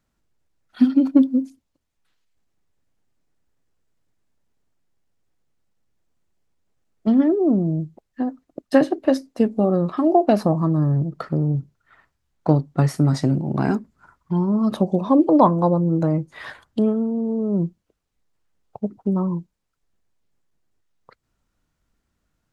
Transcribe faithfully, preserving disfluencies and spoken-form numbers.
음, 재즈 페스티벌은 한국에서 하는 그것 말씀하시는 건가요? 아, 저거 한 번도 안 가봤는데. 음, 그렇구나.